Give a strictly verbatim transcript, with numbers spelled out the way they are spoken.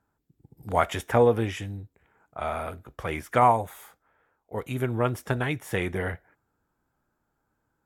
watches television, uh, plays golf, or even runs to Night Seder